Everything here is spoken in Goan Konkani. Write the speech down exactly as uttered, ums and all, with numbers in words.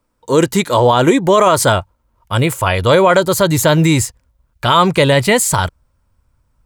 अर्थीक अहवालूय बरो आसा आनी फायदोय वाडत आसा दिसान दीस. काम केल्याचें सार्थक